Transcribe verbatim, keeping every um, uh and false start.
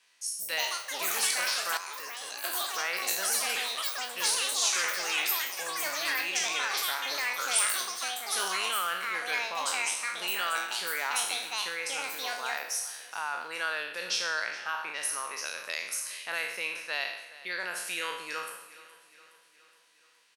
that you're just attracted to them, right? It doesn't take just strictly only beauty to be an attractive person. So lean on your good qualities. Lean on curiosity. Be curious about people's lives. Um, lean on adventure and happiness and all these other things. And I think that you're going to feel beautiful